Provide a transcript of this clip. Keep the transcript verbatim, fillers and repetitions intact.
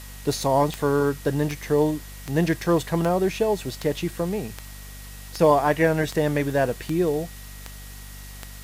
the songs for the Ninja Turtle, Ninja Turtles coming out of their shells was catchy for me. So I can understand maybe that appeal.